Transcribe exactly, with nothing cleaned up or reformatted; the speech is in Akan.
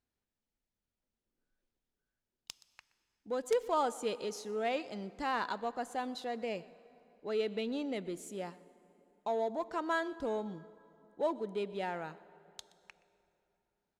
Boti Falls yɛ esurai nta a abɔkɔsam kyerɛ dɛ wɔyɛ benyin na besia. Ɔwɔ bo kama ntɔɔ mu. Wogu de biara.